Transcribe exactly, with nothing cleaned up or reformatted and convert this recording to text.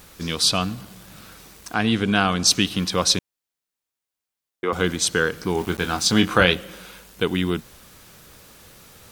in your Son, and even now in speaking to us in your Holy Spirit, Lord, within us. And we pray that we would